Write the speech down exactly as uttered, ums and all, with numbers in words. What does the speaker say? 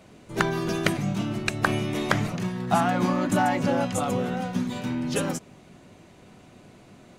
I would like the power just